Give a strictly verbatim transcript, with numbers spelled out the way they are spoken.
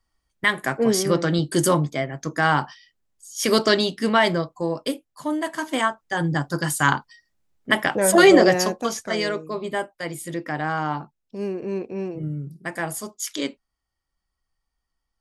なんかこう仕事うんうん。に行くぞみたいなとか、仕事に行く前のこう、え、こんなカフェあったんだとかさ、なんかなるほそういうのがちょどね。確っとした喜かに。びだったりするから、うんうんうん。うん、だからそっち系